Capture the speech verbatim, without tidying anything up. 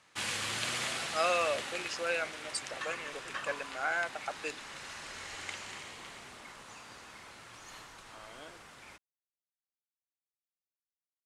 آه، كل شوية يعمل نفسه تعبان ويروح يتكلم معاه فحبيته. آه.